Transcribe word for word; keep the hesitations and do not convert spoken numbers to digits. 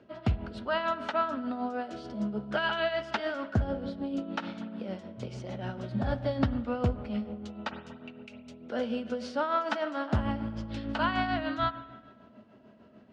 Cause where I'm from, no resting, but God still covers me. Yeah, they said I was nothing broken, but he put songs in my eyes, fire in my